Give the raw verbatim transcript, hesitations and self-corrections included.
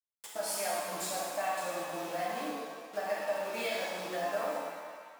especial concertats o en conveni, la categoria de cuidador